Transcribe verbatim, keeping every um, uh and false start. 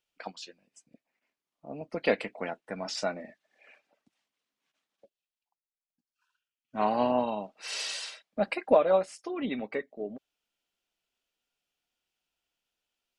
かもしれないですね。あの時は結構やってましたね。ああ。まあ、結構あれはストーリーも結構